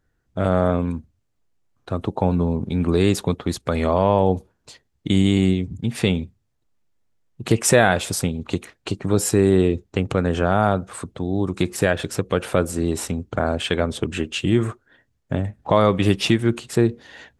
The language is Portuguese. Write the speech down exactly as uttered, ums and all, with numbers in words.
tanto com no inglês quanto o espanhol. E, enfim, o que que você acha, assim? O que, que que que você tem planejado para o futuro? O que que você acha que você pode fazer, assim, para chegar no seu objetivo, né? Qual é o objetivo e o que que você